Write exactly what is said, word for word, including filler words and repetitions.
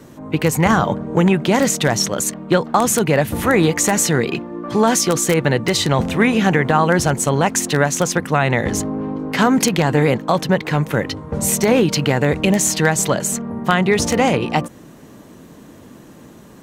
Because now, when you get a Stressless, you'll also get a free accessory. Plus, you'll save an additional three hundred dollars on select Stressless recliners. Come together in ultimate comfort. Stay together in a Stressless. Find yours today at